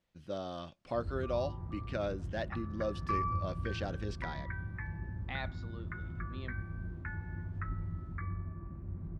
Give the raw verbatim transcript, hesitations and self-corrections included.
the Parker at all? Because that dude loves to uh, fish out of his kayak. Absolutely. Me and